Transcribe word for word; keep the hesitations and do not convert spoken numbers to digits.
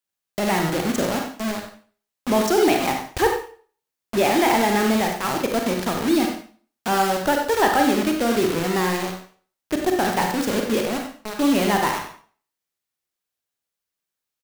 để làm giãn sữa. Một số mẹ thích giãn ra L năm L sáu thì có thể thử nha. Ờ, có, tức là có những cái cơ địa mà kích thích phản xạ xuống sữa dễ, có nghĩa là bạn